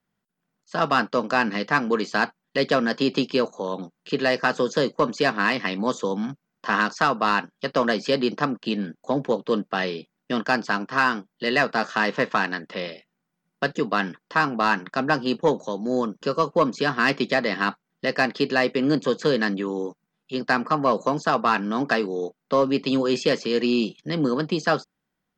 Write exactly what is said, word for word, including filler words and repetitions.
ชาวบ้านต้องการให้ทางบริษัทและเจ้าหน้าที่ที่เกี่ยวข้องคิดรายค่าชดเชยความเสียหายให้เหมาะสมถ้าหากชาวบ้านจะต้องได้เสียดินทำกินของพวกตนไปย้อนการสร้างทางและแล้วตาข่ายไฟฟ้านั่นแท้ปัจจุบันทางบ้านกำลังหีบโพมข้อมูลเกี่ยวกับความเสียหายที่จะได้รับและการคิดรายเป็นเงินชดเชยนั้นอยู่อิงตามคำเว้าของชาวบ้านหนองไก่โอกต่อวิทยุเอเชียเสรีในมื้อวันที่